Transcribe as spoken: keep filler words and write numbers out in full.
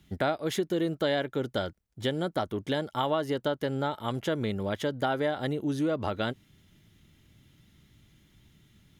घंटा अशे तरेन तयार करतात, जेन्ना तातूंतल्यान आवाज येता तेन्ना आमच्या मेंदवाच्या दाव्या आनी उजव्या भागांत